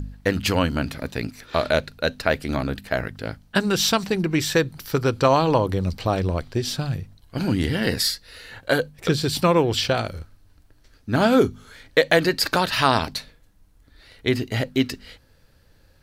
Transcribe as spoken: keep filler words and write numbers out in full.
enjoyment, I think, uh, at, at taking on a character. And there's something to be said for the dialogue in a play like this, eh? Oh, yes. Because uh, it's not all show. No, and it's got heart. It it